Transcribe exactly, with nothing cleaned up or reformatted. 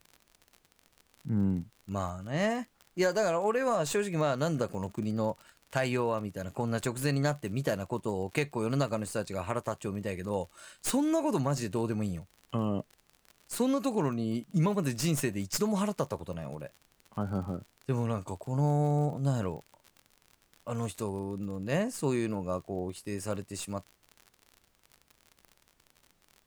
うん。まあね。いや、だから俺は正直まあなんだこの国の対応はみたいな、こんな直前になってみたいなことを結構世の中の人たちが腹立っちゃうみたいけど、そんなことマジでどうでもいいんよ。うん。そんなところに今まで人生で一度も腹立ったことない俺。はいはいはい。でもなんかこの、なんやろ、あの人のね、そういうのがこう否定されてしまっ